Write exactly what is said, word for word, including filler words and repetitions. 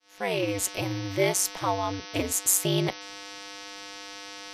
phrase in this poem is seen